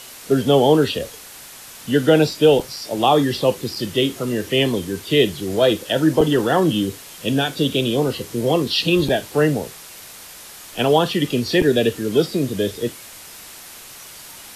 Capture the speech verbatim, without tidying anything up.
there's no ownership. You're going to still allow yourself to sedate from your family, your kids, your wife, everybody around you, and not take any ownership. We want to change that framework. And I want you to consider that if you're listening to this, it,